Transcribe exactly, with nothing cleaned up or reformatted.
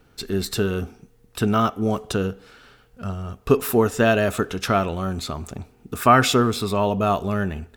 is to to not want to uh, put forth that effort to try to learn something. The fire service is all about learning.